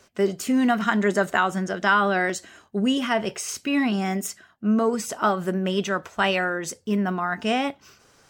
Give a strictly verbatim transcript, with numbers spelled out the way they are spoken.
the tune of hundreds of thousands of dollars, we have experienced most of the major players in the market